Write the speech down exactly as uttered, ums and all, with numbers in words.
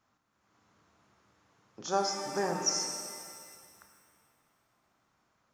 джаст дэнс